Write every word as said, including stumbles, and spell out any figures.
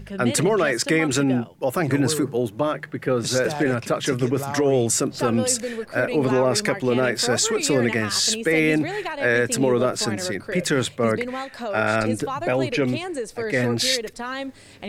And tomorrow night's games, and well, thank goodness football's back, because uh, it's been a touch of the withdrawal symptoms uh, over the last couple of nights. Uh, Switzerland against Spain, uh, tomorrow that's in Saint Petersburg, and Belgium against